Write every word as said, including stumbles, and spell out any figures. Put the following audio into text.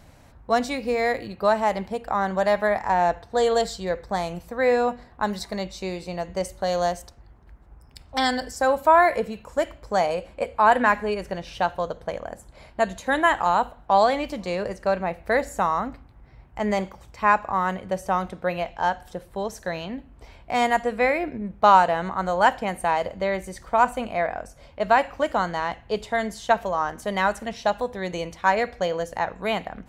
Once you're here, you go ahead and pick on whatever uh, playlist you're playing through. I'm just going to choose, you know, this playlist. And so far, if you click play, it automatically is going to shuffle the playlist. Now to turn that off, all I need to do is go to my first song and then tap on the song to bring it up to full screen. And at the very bottom on the left-hand side, there is these crossing arrows. If I click on that, it turns shuffle on. So now it's going to shuffle through the entire playlist at random.